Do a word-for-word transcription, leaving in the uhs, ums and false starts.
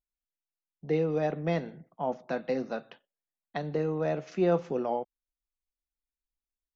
They were men of the desert, and they were fearful of